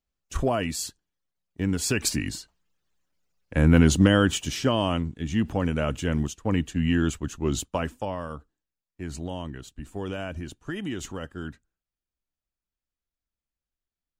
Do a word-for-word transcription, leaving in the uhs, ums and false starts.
twice in the sixties. And then his marriage to Sean, as you pointed out, Jen, was twenty-two years, which was by far his longest. Before that, his previous record